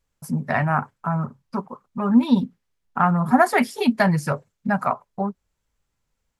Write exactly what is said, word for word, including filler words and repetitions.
みたいな、あの、ところに、あの、話を聞きに行ったんですよ。なんか、